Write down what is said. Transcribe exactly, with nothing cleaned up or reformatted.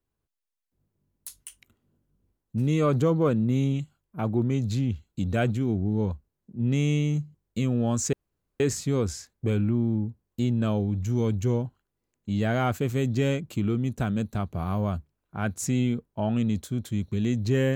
Ní Ọjọ́bọ̀ ní aago méjì ìdájí òwúrọ̀ ní ìwọ̀n Celsius pẹ̀lú ìnà ojú ọjọ́, ìyára afẹ́fẹ́ jẹ́ kìlómítà mẹ́ta per hour àti ọ̀rìnnìtútù ìpele jẹ́